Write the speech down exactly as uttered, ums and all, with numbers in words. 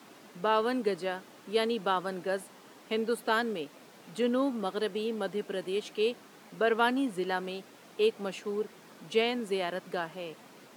बावन गजा यानी बावन गज़ हिंदुस्तान में जुनूब मगरबी मध्य प्रदेश के बरवानी ज़िला में एक मशहूर जैन ज़ियारतगाह है।